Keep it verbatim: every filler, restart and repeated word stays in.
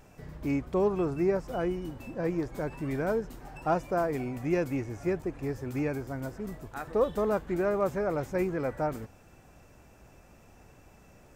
Y todos los días hay, hay esta, actividades hasta el día diecisiete, que es el día de San Jacinto. Todo, toda la actividad va a ser a las seis de la tarde.